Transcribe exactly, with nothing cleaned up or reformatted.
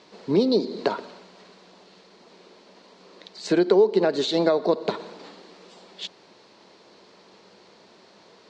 見に行った。すると大きな地震が起こった。